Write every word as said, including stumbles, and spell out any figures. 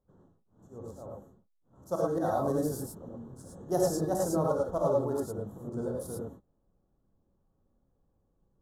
to yourself. So yeah, I mean, this is yes, yes, another pearl of wisdom from the lips of